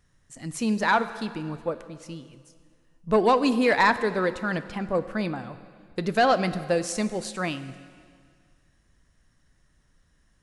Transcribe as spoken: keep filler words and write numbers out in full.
and seems out of keeping with what precedes. But what we hear after the return of tempo primo, the development of those simple strains,